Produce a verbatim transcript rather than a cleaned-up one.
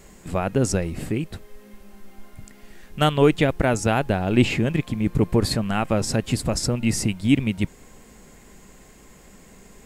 vadas a efeito. Na noite aprazada, Alexandre, que me proporcionava a satisfação de seguir-me de